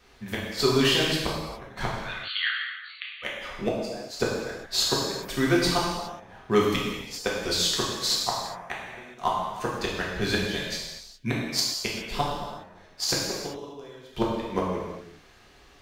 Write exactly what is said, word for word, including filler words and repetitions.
Advanced Solutions. Once the scrolling through the top reveals that the strokes are hanging off from different positions. Next, in the top, set the layers blending mode.